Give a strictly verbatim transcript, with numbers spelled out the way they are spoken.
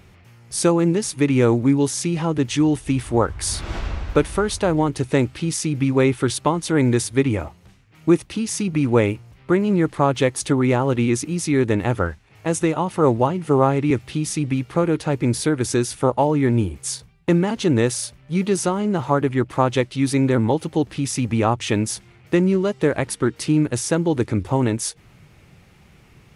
So in this video we will see how the Joule Thief works. But first I want to thank PCBWay for sponsoring this video. With PCBWay, bringing your projects to reality is easier than ever, as they offer a wide variety of P C B prototyping services for all your needs. Imagine this: you design the heart of your project using their multiple P C B options, then you let their expert team assemble the components,